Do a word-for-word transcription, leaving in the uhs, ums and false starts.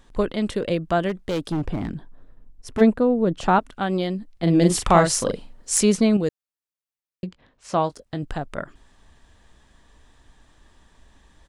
Put into a buttered baking pan. Sprinkle with chopped onion and minced parsley, seasoning with salt and pepper.